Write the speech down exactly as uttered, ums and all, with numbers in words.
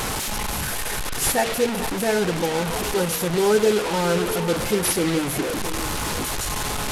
Second Veritable was the northern arm of the Pincer movement.